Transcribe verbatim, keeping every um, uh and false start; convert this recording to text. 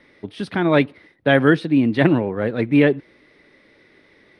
It's just kind of like diversity in general, right? Like the